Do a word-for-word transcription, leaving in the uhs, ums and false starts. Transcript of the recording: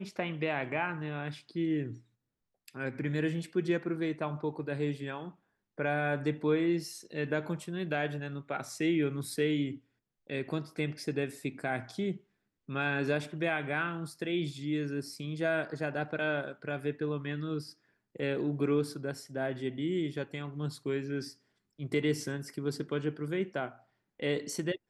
está em B H, né? Eu acho que é, primeiro a gente podia aproveitar um pouco da região para depois é, dar continuidade, né, no passeio. Eu não sei é, quanto tempo que você deve ficar aqui, mas acho que B H, uns três dias assim, já, já dá para para ver pelo menos é, o grosso da cidade ali. E já tem algumas coisas interessantes que você pode aproveitar. É, você deve